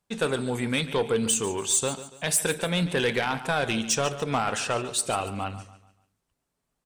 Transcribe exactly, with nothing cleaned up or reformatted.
La nascita del movimento open source è strettamente legata a Richard Marshall Stallman.